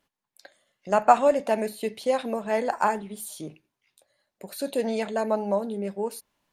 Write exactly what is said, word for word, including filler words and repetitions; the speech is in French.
La parole est à Monsieur Pierre Morel-A-L'Huissier, pour soutenir l'amendement numéro